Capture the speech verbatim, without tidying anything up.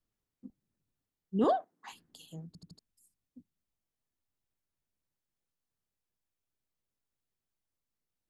¿No? Ay, qué.